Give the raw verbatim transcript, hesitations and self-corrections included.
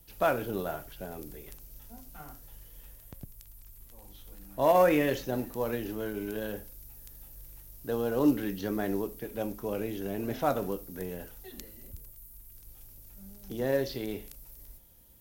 Spartan locks on then. Uh-uh. Oh yes, them quarries were, uh, there were hundreds of men worked at them quarries then. My father worked there. Did he? Yes, he,